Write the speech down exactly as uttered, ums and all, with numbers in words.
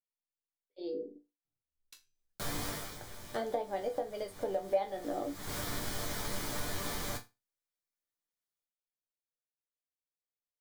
Sí. Antaí Juanes también es colombiano, ¿no?